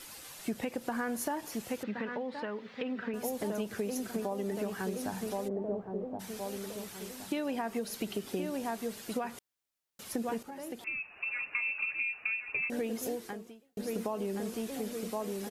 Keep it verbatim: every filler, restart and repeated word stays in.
If you pick up the handset, you, pick up you the can handset, also increase also and decrease increase the volume of your handset. Volume of your handset. Volume of your handset. Here we have your speaker key. Here we have your speaker. To activate, simply press the key. Increase and decrease the volume and decrease the volume.